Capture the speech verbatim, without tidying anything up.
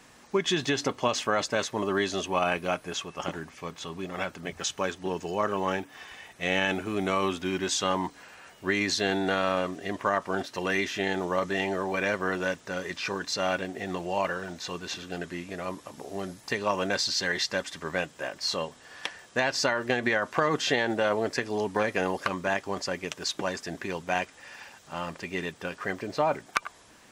which is just a plus for us. That's one of the reasons why I got this with one hundred foot, so we don't have to make a splice below the water line. And who knows, due to some reason, um, improper installation, rubbing, or whatever, that uh, it shorts out in, in the water. And so this is going to be, you know, I'm, I'm going to take all the necessary steps to prevent that. So that's our going to be our approach, and uh, we're going to take a little break, and then we'll come back once I get this spliced and peeled back um, to get it uh, crimped and soldered.